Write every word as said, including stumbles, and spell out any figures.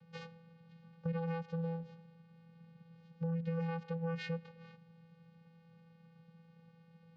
We don't have to move. We do have to worship.